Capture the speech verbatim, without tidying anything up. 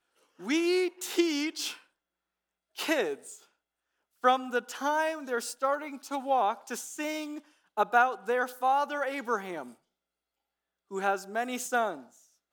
We teach kids from the time they're starting to walk to sing about their father Abraham, who has many sons.